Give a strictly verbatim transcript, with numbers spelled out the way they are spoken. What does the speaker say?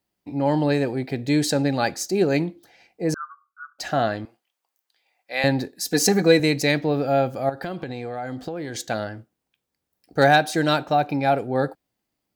normally that we could do something like stealing is time. And specifically the example of, of our company or our employer's time. Perhaps you're not clocking out at work